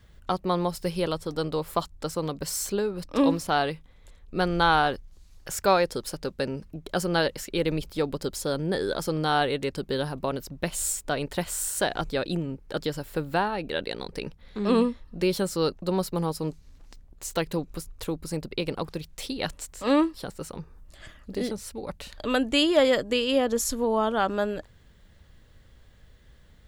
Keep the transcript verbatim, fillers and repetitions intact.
att man måste hela tiden då fatta sådana beslut mm. om så här, men när ska jag typ sätta upp en, alltså när är det mitt jobb att typ säga nej, alltså när är det typ i det här barnets bästa intresse att jag inte, att jag så här förvägrar det någonting. Mm. Det känns så, då måste man ha sån stark tro på, tro på sin typ egen auktoritet mm. känns det som. Det känns svårt. Men det är det, är det svåra, men